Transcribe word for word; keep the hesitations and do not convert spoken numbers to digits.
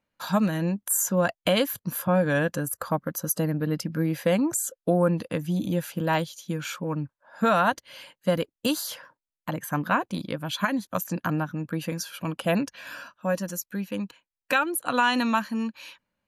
Willkommen zur elften Folge des Corporate Sustainability Briefings. Und wie ihr vielleicht hier schon hört, werde ich, Alexandra, die ihr wahrscheinlich aus den anderen Briefings schon kennt, heute das Briefing ganz alleine machen.